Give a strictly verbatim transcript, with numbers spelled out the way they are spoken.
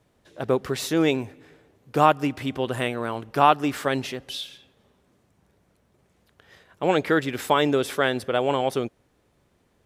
about pursuing godly people to hang around, godly friendships. I want to encourage you to find those friends, but I want to also